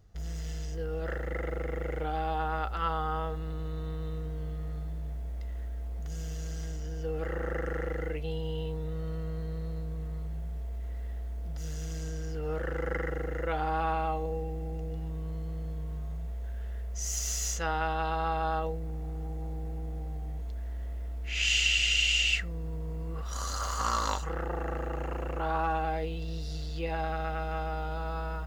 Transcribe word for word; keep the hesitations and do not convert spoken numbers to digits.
Zra-am, Zrim, Zraum, Sau, Shuraya,